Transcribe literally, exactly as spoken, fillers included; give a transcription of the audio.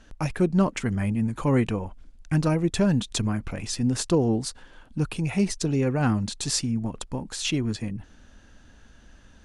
I could not remain in the corridor, and I returned to my place in the stalls, looking hastily around to see what box she was in.